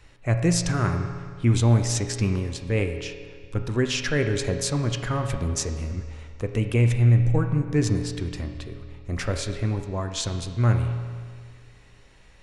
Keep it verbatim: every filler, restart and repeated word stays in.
At this time, he was only sixteen years of age, but the rich traders had so much confidence in him that they gave him important business to attend to and trusted him with large sums of money.